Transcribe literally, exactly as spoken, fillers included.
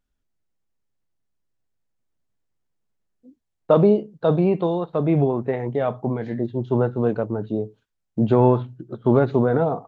तभी तभी तो सभी बोलते हैं कि आपको मेडिटेशन सुबह सुबह करना चाहिए। जो सुबह सुबह ना